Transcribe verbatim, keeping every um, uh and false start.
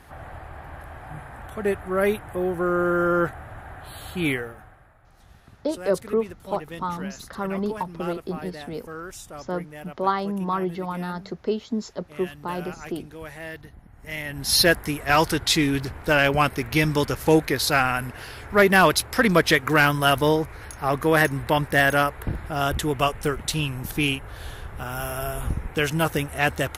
Put it right over here. Eight so approved pot farms currently operate in Israel, serve blind marijuana to patients approved and, by the uh, state. I can go ahead and set the altitude that I want the gimbal to focus on. Right now it's pretty much at ground level. I'll go ahead and bump that up uh, to about thirteen feet. Uh, there's nothing at that